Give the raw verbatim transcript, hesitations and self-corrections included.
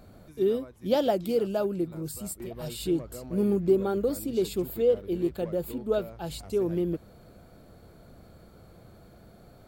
Et il y a la guerre là où les grossistes achètent. Nous nous demandons si les chauffeurs et les Kadhafi doivent acheter au même